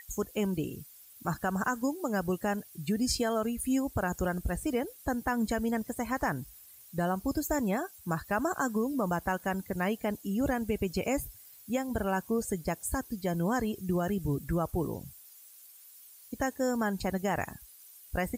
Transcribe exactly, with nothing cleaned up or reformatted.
Mahfud M D. Mahkamah Agung mengabulkan judicial review peraturan Presiden tentang jaminan kesehatan. Dalam putusannya, Mahkamah Agung membatalkan kenaikan iuran B P J S yang berlaku sejak satu Januari dua ribu dua puluh. Kita ke mancanegara. Presiden